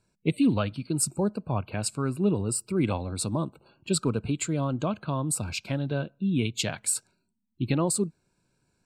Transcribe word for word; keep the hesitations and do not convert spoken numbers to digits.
If you like, you can support the podcast for as little as three dollars a month. Just go to patreon.com slash Canada EHX. You can also